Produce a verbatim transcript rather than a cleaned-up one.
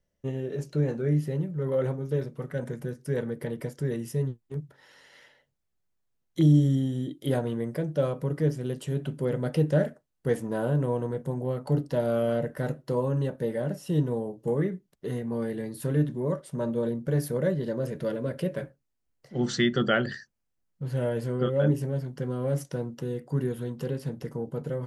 eh, estudiando diseño, luego hablamos de eso porque antes de estudiar mecánica estudié diseño. Y, y a mí me encantaba porque es el hecho de tu poder maquetar. Pues nada, no, no me pongo a cortar cartón ni a pegar, sino voy, eh, modelo en SolidWorks, mando a la impresora y ella me hace toda la maqueta. Uf, sí, total, O sea, eso a mí total. se me hace un tema bastante curioso e interesante como para trabajar.